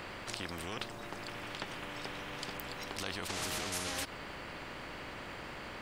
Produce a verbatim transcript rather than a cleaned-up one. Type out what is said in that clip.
geben wird. Gleich öffnet sich irgendwo eine Tür.